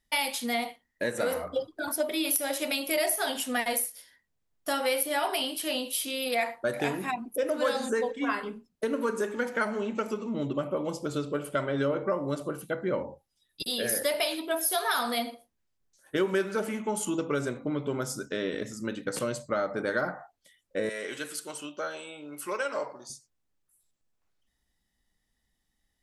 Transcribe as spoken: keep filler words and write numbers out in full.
né? Eu Exato. estou falando sobre isso, eu achei bem interessante, mas talvez realmente a gente a- Vai ter um. acabe Eu não vou saturando um dizer pouco a que. área. Eu não vou dizer que vai ficar ruim para todo mundo, mas para algumas pessoas pode ficar melhor e para algumas pode ficar pior. E isso depende do profissional, né? Eu mesmo já fiz consulta, por exemplo, como eu tomo essas, eh, essas medicações para T D A H, eh, eu já fiz consulta em Florianópolis.